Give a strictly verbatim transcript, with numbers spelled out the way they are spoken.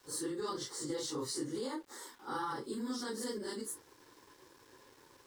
с ребеночка, сидящего в седле, им нужно обязательно добиться